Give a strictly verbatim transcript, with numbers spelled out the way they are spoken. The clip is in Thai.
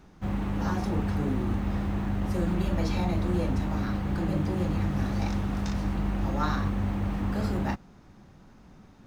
ล่าสุดคือซื้อทุเรียนไปแช่ในตู้เย็นใช่ป่ะก็เป็นตู้เย็นที่ทำงานแหละเพราะว่าก็คือแบบ